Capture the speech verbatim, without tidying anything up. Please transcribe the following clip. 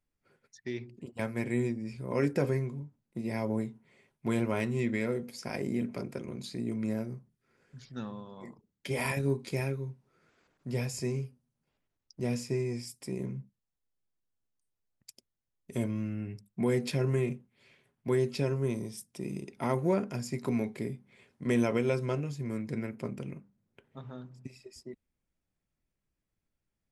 Sí. Y ya me río y digo, ahorita vengo. Y ya voy. Voy al baño y veo, y pues ahí el pantaloncillo miado. No. ¿Qué hago? ¿Qué hago? Ya sé, ya sé, este, em, voy a echarme, voy a echarme, este, agua, así como que me lavé las manos y me unté en el pantalón. Ajá. Sí, sí, sí.